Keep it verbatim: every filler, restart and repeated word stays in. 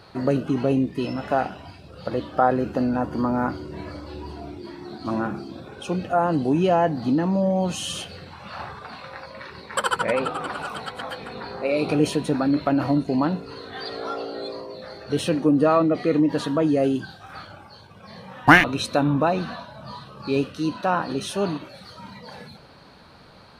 twenty twenty maka palit-palitan natin mga mga sudan, buyad, ginamos. Okay, ay ay kalisod sa bani panahon ko man lisod kung jaon na permita sa bayay mag-standby yay kita lisod